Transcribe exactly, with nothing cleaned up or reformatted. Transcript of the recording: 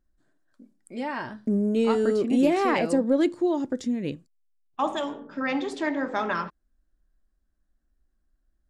yeah new opportunity yeah too. It's a really cool opportunity. Also, Corinne just turned her phone off.